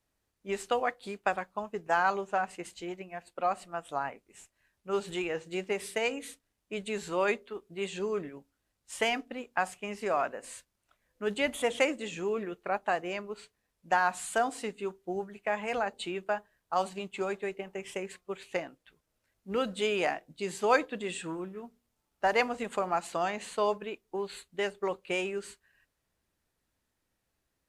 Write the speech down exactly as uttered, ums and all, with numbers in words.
E estou aqui para convidá-los a assistirem às próximas lives, nos dias dezesseis e dezoito de julho, sempre às quinze horas. No dia dezesseis de julho, trataremos da ação civil pública relativa aos vinte e oito vírgula oitenta e seis por cento. No dia dezoito de julho, daremos informações sobre os desbloqueios